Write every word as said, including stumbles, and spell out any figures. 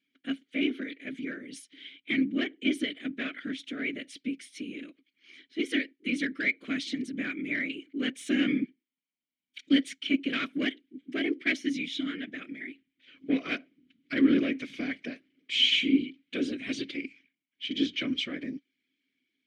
a favorite of yours? And what is it about her story that speaks to you? So these are these are great questions about Mary. Let's um let's kick it off. What what impresses you, Sean, about Mary? Well, I, I really like the fact that she doesn't hesitate. She just jumps right in.